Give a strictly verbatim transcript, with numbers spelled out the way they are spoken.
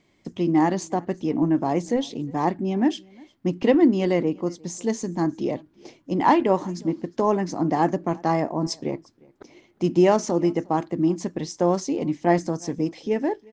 dissiplinêre stappe teen onderwysers en werknemers met kriminele rekords beslissend hanteer en uitdagings met betalings aan derde partye aanspreek. Die D A sal die departement se prestasie in die Vrystaatse wetgewer